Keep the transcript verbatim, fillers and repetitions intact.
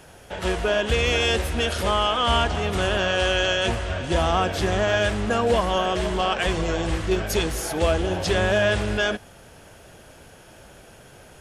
قبلتني خادمك يا جنة والله عندي تسوى الجنة.